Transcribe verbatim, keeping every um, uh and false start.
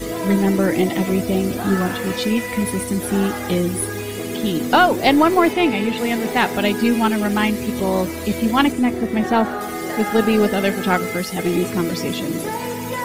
Remember, in everything you want to achieve, consistency is key. Oh, and one more thing. I usually end with that, but I do want to remind people, if you want to connect with myself, with Libby, with other photographers having these conversations,